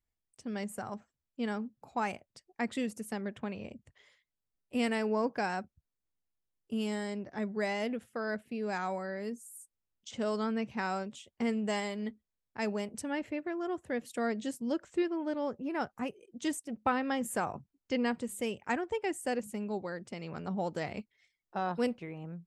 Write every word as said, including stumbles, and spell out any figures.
to myself, you know, quiet. Actually, it was December twenty-eighth. And I woke up and I read for a few hours, chilled on the couch, and then I went to my favorite little thrift store, just looked through the little, you know, I just by myself, didn't have to say, I don't think I said a single word to anyone the whole day. Oh, went, dream.